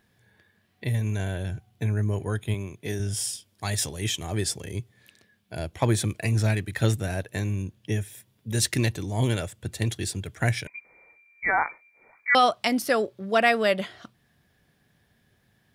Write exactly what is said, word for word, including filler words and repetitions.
in uh, in remote working is isolation, obviously. Uh, probably some anxiety because of that, and if disconnected long enough, potentially some depression. Yeah. Well, and so what I would